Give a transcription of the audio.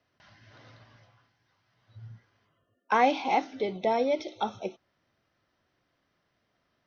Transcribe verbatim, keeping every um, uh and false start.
I have the diet of a